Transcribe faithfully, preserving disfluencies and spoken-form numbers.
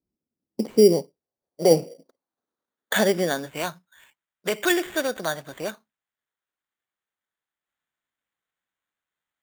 그 네. 다르진 않으세요? 넷플릭스로도 많이 보세요?